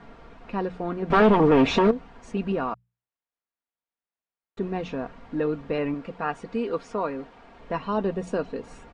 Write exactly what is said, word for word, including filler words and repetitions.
California Bearing Ratio, C B R. To measure load-bearing capacity of soil, the harder the surface,